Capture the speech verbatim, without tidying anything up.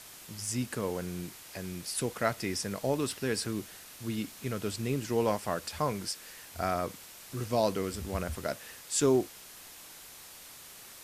Zico and and Socrates and all those players who we, you know, those names roll off our tongues. Uh, Rivaldo is one I forgot. So